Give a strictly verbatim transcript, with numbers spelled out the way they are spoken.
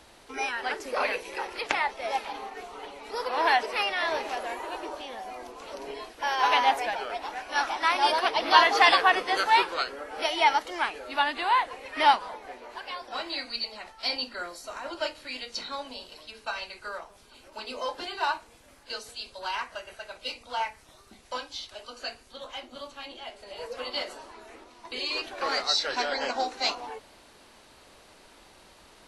Like to get it happened. Look at the hanging out with each other. I can see them. Uh, okay, that's good. No, and I need to cut. You want to try to cut it this way? Yeah, yeah, left and right. You want to do it? No. One year we didn't have any girls, so I would like for you to tell me if you find a girl. When you open it up, you'll see black, like it's like a big black bunch. It looks like little egg, little tiny eggs, and that's what it is. Big bunch covering the whole thing.